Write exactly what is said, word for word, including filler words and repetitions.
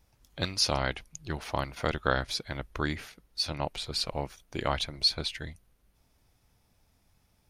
Inside, you'll find photographs and a brief synopsis of the item's history.